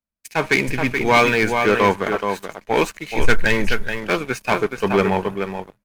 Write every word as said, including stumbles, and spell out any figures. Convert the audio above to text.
Wystawy indywidualne i zbiorowe, polskich i zagranicznych oraz wystawy problemowe.